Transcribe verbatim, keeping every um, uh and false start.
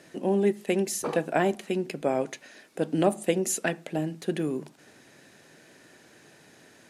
Only things that I think about, but not things I plan to do.